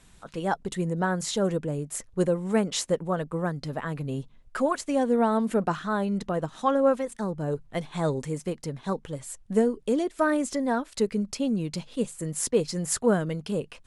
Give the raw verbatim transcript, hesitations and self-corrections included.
up between the man's shoulder blades with a wrench that won a grunt of agony, caught the other arm from behind by the hollow of its elbow and held his victim helpless, though ill-advised enough to continue to hiss and spit and squirm and kick.